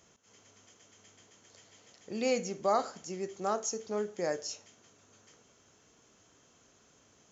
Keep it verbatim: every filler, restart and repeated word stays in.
леди баг девятнадцать ноль пять